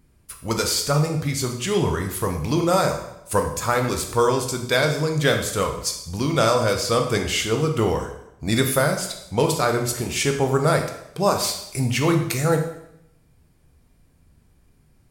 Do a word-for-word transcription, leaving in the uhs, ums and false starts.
with a stunning piece of jewelry from Blue Nile. From timeless pearls to dazzling gemstones, Blue Nile has something she'll adore. Need it fast? Most items can ship overnight. Plus, enjoy guaranteed...